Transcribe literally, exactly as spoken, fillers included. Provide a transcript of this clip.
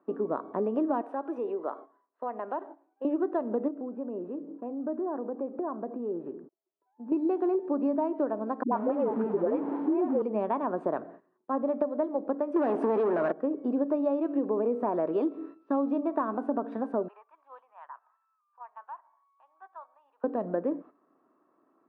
ിക്കുക അല്ലെങ്കിൽ വാട്സാപ്പ് ചെയ്യുക. Phone number എഴുപത്തൊൻപത് പൂജ്യം ഏഴ് എൺപത് അറുപത്തെട്ട് അമ്പത്തിയേഴ്. ജില്ലകളിൽ പുതിയതായി തുടങ്ങുന്ന കമ്പനി ഓഫീസുകളിൽ ജോലി നേടാൻ അവസരം. പതിനെട്ട് മുതൽ മുപ്പത്തഞ്ച് വയസ്സ് വരെയുള്ളവർക്ക് ഇരുപത്തയ്യായിരം രൂപ വരെ സാലറിയിൽ സൗജന്യ താമസ ഭക്ഷണ സൗകര്യത്തിൽ ജോലി നേടാം. ഫോൺ നമ്പർ എൺപത്തൊന്ന് ഇരുപത്തൊൻപത്